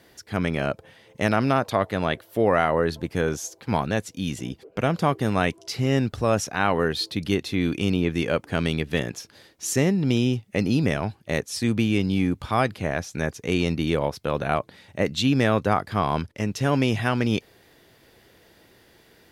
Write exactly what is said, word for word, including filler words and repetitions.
It's coming up. And I'm not talking like four hours because, come on, that's easy. But I'm talking like ten plus hours to get to any of the upcoming events. Send me an email at subiandyupodcast, and that's A N D all spelled out, at gmail dot com, and tell me how many